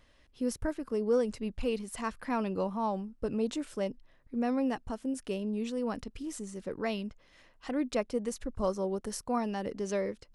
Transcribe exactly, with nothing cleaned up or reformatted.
He was perfectly willing to be paid his half-crown and go home, but Major Flint, remembering that Puffin's game usually went to pieces if it rained, had rejected this proposal with the scorn that it deserved.